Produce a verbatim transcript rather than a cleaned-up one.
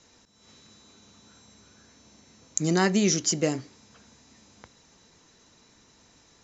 ненавижу тебя